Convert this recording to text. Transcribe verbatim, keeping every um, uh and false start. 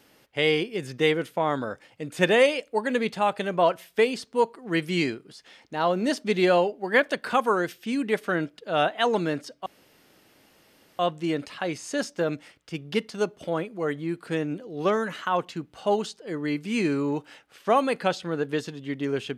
Hey, it's David Farmer, and today we're going to be talking about Facebook reviews. Now in this video, we're going to have to cover a few different uh, elements of of the entire system to get to the point where you can learn how to post a review from a customer that visited your dealership